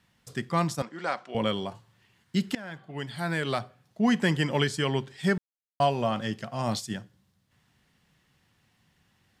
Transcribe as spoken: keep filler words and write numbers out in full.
kansan yläpuolella, ikään kuin hänellä kuitenkin olisi ollut hevonen allaan eikä aasia.